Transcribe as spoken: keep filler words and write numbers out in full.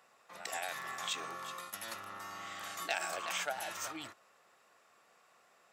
Damn it, Joe. Now try three